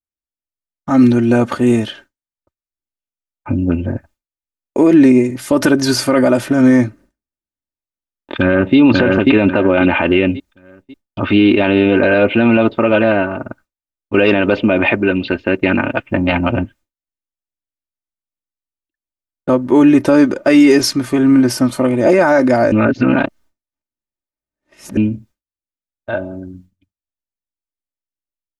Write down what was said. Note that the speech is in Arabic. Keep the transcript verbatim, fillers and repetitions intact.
الحمد لله بخير. الحمد لله. قول لي الفترة دي بتتفرج على افلام ايه؟ ففي مسلسل كده متابعه يعني حاليا. وفي يعني الافلام اللي أنا بتفرج عليها قليل. انا بسمع بحب المسلسلات يعني على الافلام يعني ولا. طب قول لي، طيب اي اسم فيلم لسه متفرج عليه، اي حاجة عادي. مثلا آه،